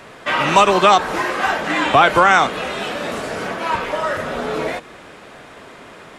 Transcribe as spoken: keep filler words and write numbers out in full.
Muddled up by Brown.